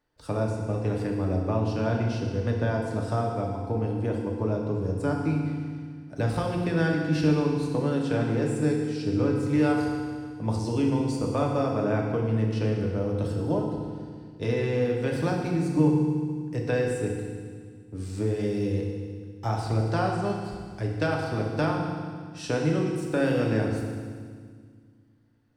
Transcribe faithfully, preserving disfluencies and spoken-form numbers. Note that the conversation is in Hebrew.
בהתחלה סיפרתי לכם על הבר שהיה לי, שבאמת היה הצלחה והמקום הרוויח והכל היה טוב ויצאתי. לאחר מכן היה לי כישלון, זאת אומרת שהיה לי עסק שלא הצליח, המחזורים מאוד סבבה, אבל היה כל מיני קשיים ובעיות אחרות, והחלטתי לסגור את העסק. וההחלטה הזאת הייתה החלטה שאני לא מצטער עליה.